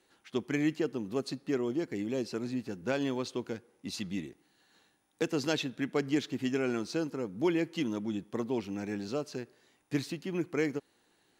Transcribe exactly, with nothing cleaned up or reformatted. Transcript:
что приоритетом двадцать первого века является развитие Дальнего Востока и Сибири. Это значит, при поддержке федерального центра более активно будет продолжена реализация перспективных проектов